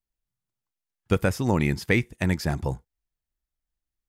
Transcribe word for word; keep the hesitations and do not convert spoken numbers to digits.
The Thessalonians' Faith and Example.